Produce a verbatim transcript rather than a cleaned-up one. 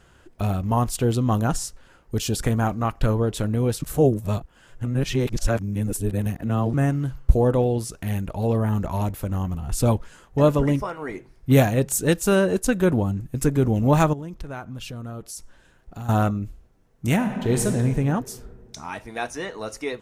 uh, Monsters Among Us, which just came out in October. It's our newest full men, portals, and all-around odd phenomena. So we'll have a link. Fun read. Yeah, it's it's a it's a good one. It's a good one. We'll have a link to that in the show notes. Um, yeah, Jason, anything else? I think that's it. Let's get